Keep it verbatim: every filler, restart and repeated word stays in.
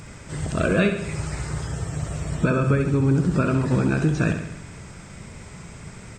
Alright. Bababayin ko muna ito para makuha natin sa'yo.